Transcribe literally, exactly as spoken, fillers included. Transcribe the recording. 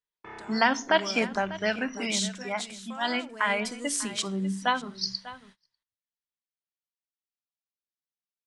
Las tarjetas de referencia equivalen a este tipo de visados.